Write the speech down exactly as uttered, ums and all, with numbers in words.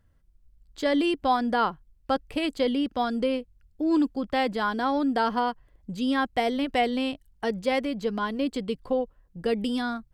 चली पौंदा पक्खे चली पौंदे हून कुतै जाना होंदा हा जि'यां पैह्‌लें पैह्‌लें अज्जै दे जमाने च दिक्खो गड्डियां